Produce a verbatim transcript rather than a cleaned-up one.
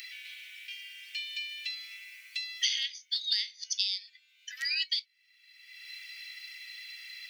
Pass the left in through the